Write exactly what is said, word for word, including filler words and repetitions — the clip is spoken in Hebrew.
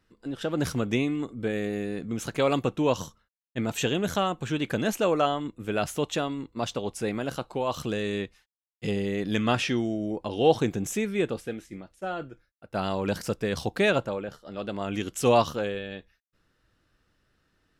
אני חושב הנחמדים במשחקי עולם פתוח, הם מאפשרים לך פשוט להיכנס לעולם ולעשות שם מה שאתה רוצה. אם אין לך כוח ל... למשהו ארוך, אינטנסיבי, אתה עושה משימת צד, אתה הולך קצת חוקר, אתה הולך, אני לא יודע מה, לרצוח